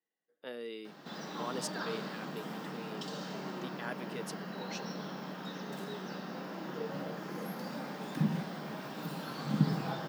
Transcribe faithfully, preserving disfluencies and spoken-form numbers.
a honest debate happening between the advocates of abortion.